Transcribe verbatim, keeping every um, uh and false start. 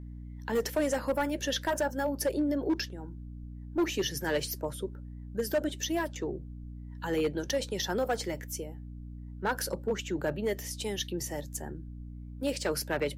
Ale twoje zachowanie przeszkadza w nauce innym uczniom. Musisz znaleźć sposób, by zdobyć przyjaciół, ale jednocześnie szanować lekcje. Max opuścił gabinet z ciężkim sercem. Nie chciał sprawiać